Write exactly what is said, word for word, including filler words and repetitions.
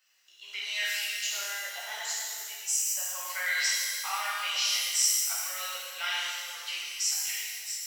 In the near future, a medicine is that offers our patients a broad of life opportunities and treatments.